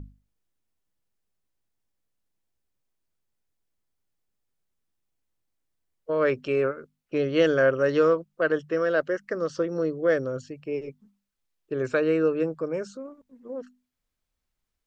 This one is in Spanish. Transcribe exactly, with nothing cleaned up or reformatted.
Uy, qué, qué bien, la verdad. Yo para el tema de la pesca no soy muy bueno, así que que les haya ido bien con eso. Uf,